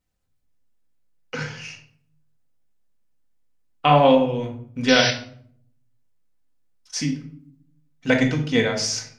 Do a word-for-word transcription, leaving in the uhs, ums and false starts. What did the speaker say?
Oh, ya. Sí, la que tú quieras.